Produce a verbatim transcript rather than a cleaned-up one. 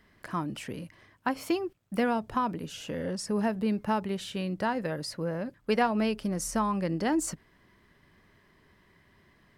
country. I think there are publishers who have been publishing diverse work without making a song and dance.